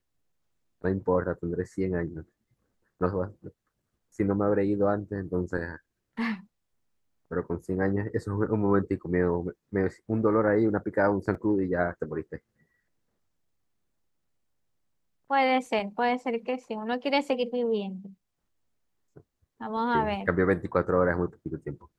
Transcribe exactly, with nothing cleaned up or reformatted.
No importa, tendré cien años. No, si no me habré ido antes, entonces, pero con cien años, eso es un, un momentico, medio- medio- un dolor ahí, una picada, un zancudo y ya te moriste. Puede ser, puede ser que sí. Uno quiere seguir viviendo. Vamos Sí, a en ver. cambio veinticuatro horas es muy poquito tiempo.